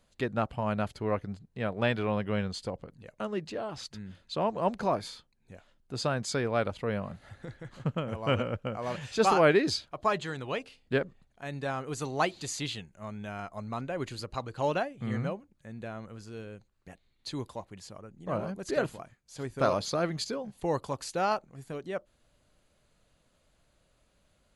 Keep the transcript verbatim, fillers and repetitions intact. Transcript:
getting up high enough to where I can, you know, land it on the green and stop it. Yep. Only just. Mm. So I'm I'm close. Yeah. To saying see you later, three iron. I love it. I love it. It's just but the way it is. I played during the week. Yep. And um, it was a late decision on uh, on Monday, which was a public holiday here mm-hmm. in Melbourne, and um, it was a. Two o'clock, we decided, you know, right, what, let's go play. So we thought, daylight saving still. Four o'clock start. We thought, yep.